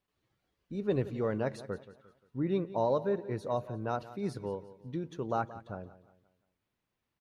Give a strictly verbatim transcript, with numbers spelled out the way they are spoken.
Even if you are an expert, reading all of it is often not feasible due to lack of time.